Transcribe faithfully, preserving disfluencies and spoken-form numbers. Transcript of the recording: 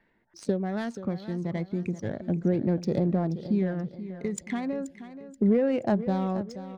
So my last question that I think is a, a great note to end on here is kind of really about